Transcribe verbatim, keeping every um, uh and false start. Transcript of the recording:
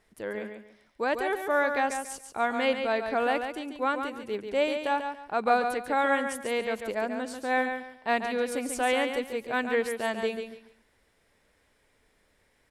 The weather forecasts are made by collecting quantitative data about the current state of the atmosphere and using scientific understanding